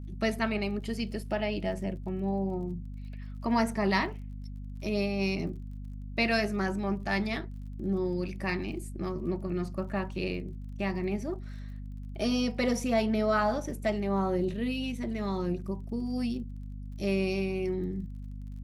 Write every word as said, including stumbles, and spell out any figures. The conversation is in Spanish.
pues también hay muchos sitios para ir a hacer como, como a escalar, eh, pero es más montaña, no volcanes, no, no conozco acá que, que hagan eso. Eh, pero sí hay nevados, está el nevado del Ruiz, el nevado del Cocuy, em,